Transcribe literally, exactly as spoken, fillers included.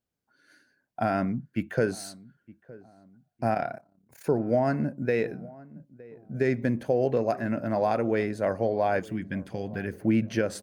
um, because, uh, for one, they they've been told a lot in, in a lot of ways. Our whole lives, we've been told that if we just